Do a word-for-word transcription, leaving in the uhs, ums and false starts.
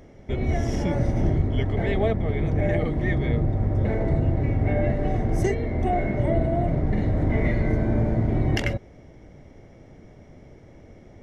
Le comí igual porque no tenía con qué, pero...